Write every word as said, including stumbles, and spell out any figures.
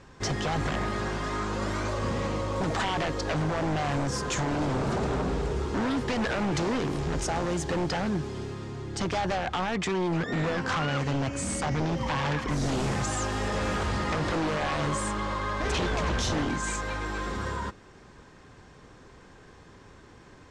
together. The product of one man's dream. We've been undoing what's always been done. Together, our dream will color the next seventy-five years. Open your eyes. Take the keys.